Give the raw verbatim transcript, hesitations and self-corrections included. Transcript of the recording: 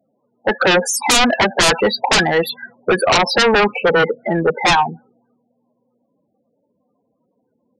The first town of Rogers Corners was also located in the town.